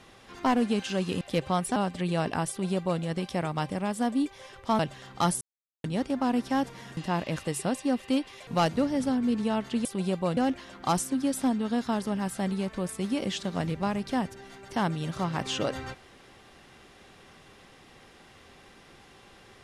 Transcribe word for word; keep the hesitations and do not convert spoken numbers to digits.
برای اجرای این که پانصد ریال از سوی بنیاد کرامت رضوی، پانصد از بنیاد برکت تر اختصاص یافته و دو هزار میلیارد ریال سوی بنیاد از سوی صندوق قرض الحسنی توسعه اشتغالی برکت تامین خواهد شد.